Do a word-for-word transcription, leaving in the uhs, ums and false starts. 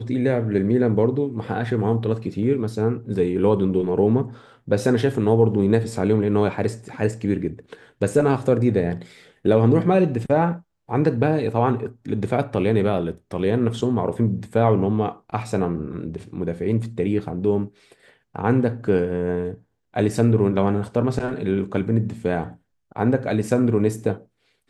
تقيل لعب للميلان برضو، ما حققش معاهم بطولات كتير مثلا زي اللي هو دوناروما. بس انا شايف ان هو برضو ينافس عليهم لان هو حارس حارس كبير جدا. بس انا هختار دي ده يعني. لو هنروح بقى للدفاع، عندك بقى طبعا الدفاع الطلياني بقى. الطليان نفسهم معروفين بالدفاع وان هم احسن عن دف- مدافعين في التاريخ عندهم. عندك آه، اليساندرو. لو انا هنختار مثلا القلبين الدفاع، عندك اليساندرو نيستا